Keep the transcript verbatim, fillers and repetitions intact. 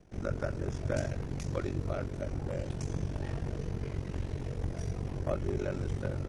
that understand what is heart and mind. Or will understand